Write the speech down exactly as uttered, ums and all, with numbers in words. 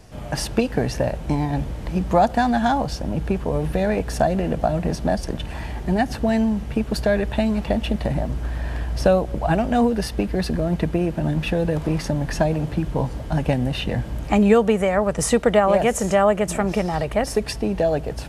a speaker set, and he brought down the house. I mean, people were very excited about his message, and that's when people started paying attention to him. So I don't know who the speakers are going to be, but I'm sure there'll be some exciting people again this year. And you'll be there with the superdelegates yes. and delegates yes. from Connecticut. sixty delegates.